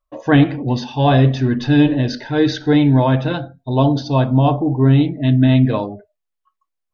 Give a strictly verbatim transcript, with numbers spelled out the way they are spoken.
Frank was hired to return as co-screenwriter alongside Michael Green and Mangold.